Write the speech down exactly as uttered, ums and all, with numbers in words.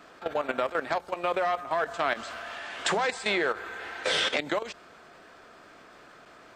one another and help one another out in hard times. Twice a year in Goshen.